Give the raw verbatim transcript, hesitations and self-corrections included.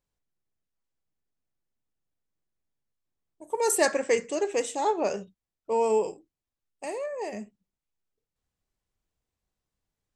Mas como assim? A prefeitura fechava? Ou... É.